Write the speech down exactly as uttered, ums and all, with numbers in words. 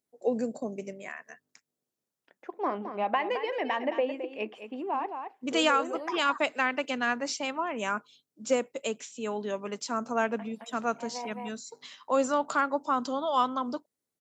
O gün kombinim yani. Çok mantıklı ya. Ben de diyorum ya, bende basic eksiği var. Bir de yazlık kıyafetlerde genelde şey var ya, cep eksiği oluyor. Böyle çantalarda büyük çanta taşıyamıyorsun. O yüzden o kargo pantolonu o anlamda